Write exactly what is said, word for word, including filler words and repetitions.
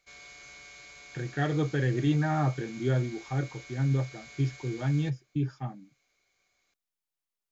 Ricardo Peregrina aprendió a dibujar copiando a Francisco Ibáñez y Jan.